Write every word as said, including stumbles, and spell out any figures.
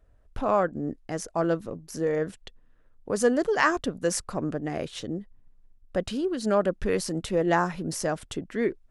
pardon, as Olive observed, was a little out of this combination, but he was not a person to allow himself to droop.